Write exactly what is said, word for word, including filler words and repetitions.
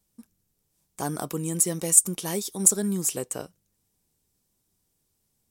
Dann abonnieren Sie am besten gleich unseren Newsletter.